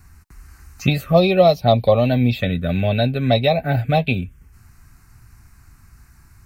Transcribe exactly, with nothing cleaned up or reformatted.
چیزهایی را از همکارانم میشنیدم مانند مگر احمقی؟